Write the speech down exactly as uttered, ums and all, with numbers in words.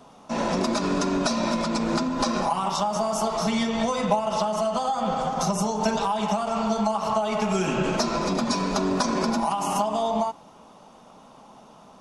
Ар жазасы қиын ғой бар жазадан, қызыл тіл айтарымды нақты айтып өл.